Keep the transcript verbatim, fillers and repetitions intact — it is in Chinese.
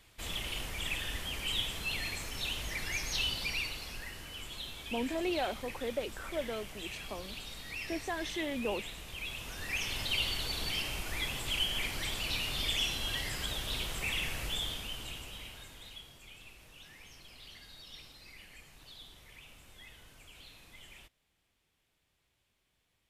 蒙特利尔和魁北克的古城，就像是有